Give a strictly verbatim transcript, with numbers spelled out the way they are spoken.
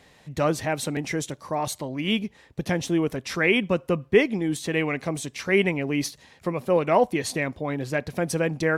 does have some interest across the league, potentially with a trade. But the big news today when it comes to trading, at least from a Philadelphia standpoint, is that defensive end Derek